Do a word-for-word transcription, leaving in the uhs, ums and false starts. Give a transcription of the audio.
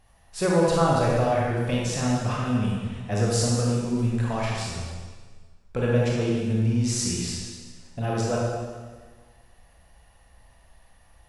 Several times I thought I heard faint sounds behind me, as of somebody moving cautiously. But eventually even these ceased, and I was left